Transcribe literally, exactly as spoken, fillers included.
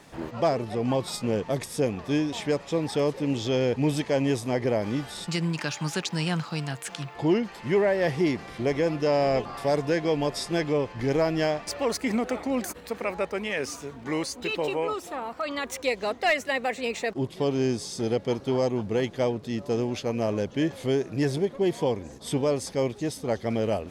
Bardzo mocne akcenty, świadczące o tym, że muzyka nie zna granic. Dziennikarz muzyczny Jan Chojnacki. Kult Uriah Heep, legenda twardego, mocnego grania. Z polskich no to kult, co prawda to nie jest blues typowo. Dzieci bluesa Chojnackiego, to jest najważniejsze. Utwory z repertuaru Breakout i Tadeusza Nalepy w niezwykłej formie. Suwalska Orkiestra Kameralna.